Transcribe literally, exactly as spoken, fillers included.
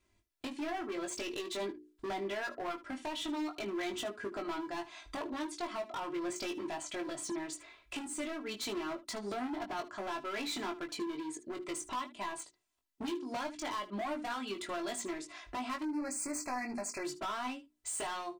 If you're a real estate agent, lender, or professional in Rancho Cucamonga that wants to help our real estate investor listeners, consider reaching out to learn about collaboration opportunities with this podcast. We'd love to add more value to our listeners by having you assist our investors buy, sell,